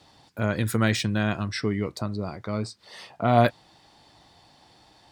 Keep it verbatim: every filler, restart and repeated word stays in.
uh, information there. I'm sure you got tons of that, guys. Uh,